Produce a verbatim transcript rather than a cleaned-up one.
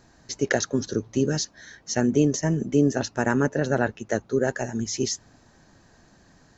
característiques constructives s'endinsen dins els paràmetres de l'arquitectura academicista.